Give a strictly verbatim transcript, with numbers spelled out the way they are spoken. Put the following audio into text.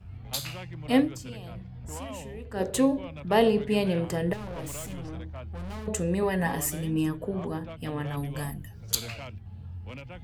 M T N si shirika tu bali pia ni mtandao wa simu unaotumiwa na asilimia kubwa ya Wanauganda.